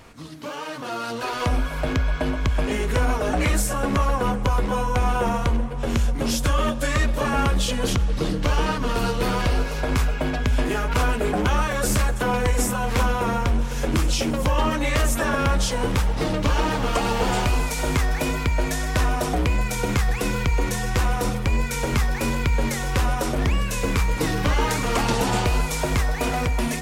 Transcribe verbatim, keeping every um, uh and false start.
Goodbye, my love. Играла и сломала пополам. Ну что ты плачешь? Goodbye, my love. Я понимаю все твои слова, ничего не значит. Goodbye, my love.